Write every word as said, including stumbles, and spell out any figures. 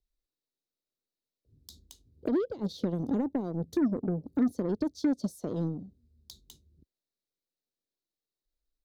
ɗari da ashirin a raba wa mutum huɗu, amsar ita ce casa'in.